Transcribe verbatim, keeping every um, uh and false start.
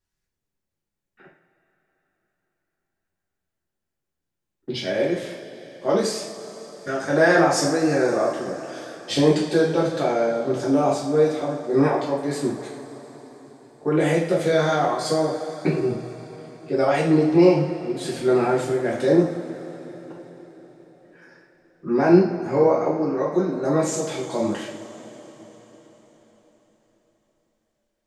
مش عارف خالص. ده خلايا العصبية الأطول، عشان انت بتقدر تع- من الخلايا العصبية يتحرك جميع أطراف جسمك، كل حتة فيها أعصاب. كده واحد من اتنين. يوسف اللي أنا عارف رجع تاني. من هو أول رجل لمس سطح القمر؟